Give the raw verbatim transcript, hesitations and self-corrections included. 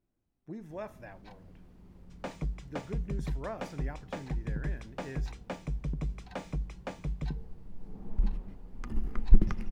We've left that world. The good news for us and the opportunity therein is